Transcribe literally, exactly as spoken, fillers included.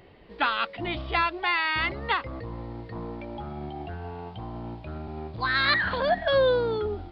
Darkness, young man! Wahoo!